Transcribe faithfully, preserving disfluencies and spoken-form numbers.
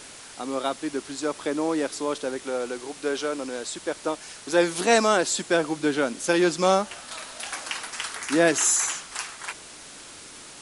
à me rappeler de plusieurs prénoms. Hier soir, j'étais avec le, le groupe de jeunes, on a eu un super temps. Vous avez vraiment un super groupe de jeunes. Sérieusement? Yes!